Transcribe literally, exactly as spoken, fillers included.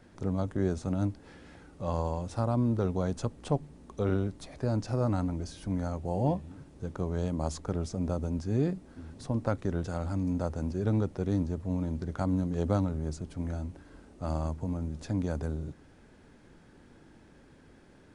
막기 위해서는 어, 사람들과의 접촉을 최대한 차단하는 것이 중요하고 음. 이제 그 외에 마스크를 쓴다든지 음. 손 닦기를 잘 한다든지 이런 것들이 이제 부모님들이 감염 예방을 위해서 중요한 어, 부모님들이 챙겨야 될